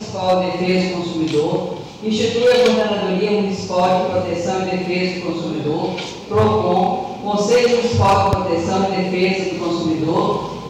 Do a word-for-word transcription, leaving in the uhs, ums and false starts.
Municipal de Defesa do Consumidor, institui a Coordenadoria Municipal de Proteção e Defesa do Consumidor, PROCON, Conselho Municipal de Proteção e Defesa do Consumidor,